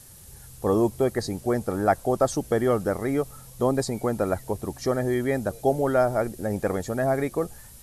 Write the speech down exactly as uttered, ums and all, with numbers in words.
producto de que se encuentra la cota superior del río, donde se encuentran las construcciones de viviendas como las, las intervenciones agrícolas,